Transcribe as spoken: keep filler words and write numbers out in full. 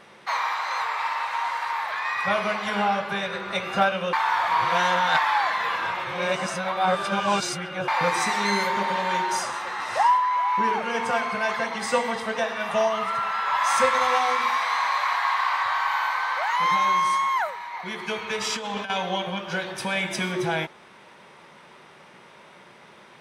Melbourne, you have been incredible. Uh, Vegas and our most weekend. We'll see you in a couple of weeks. We had a great time tonight. Thank you so much for getting involved, singing along. Because we've done this show now one hundred twenty-two times.